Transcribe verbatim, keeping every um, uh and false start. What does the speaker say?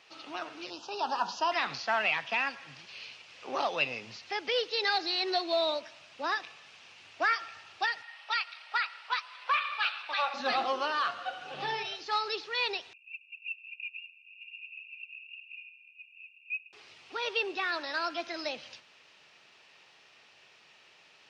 Well, you see, I've, I've said I'm sorry. I can't... What winnings? For beating Ozzy in the walk. What? What? What? What? What? What? What? What? What's all that? Uh, it's all this rain. It... Wave him down and I'll get a lift.